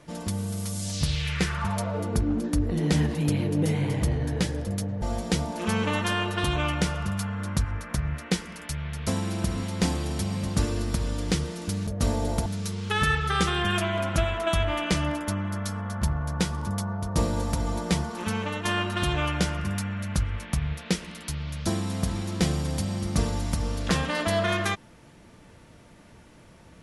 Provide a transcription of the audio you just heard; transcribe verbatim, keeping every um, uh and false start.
La vie est belle.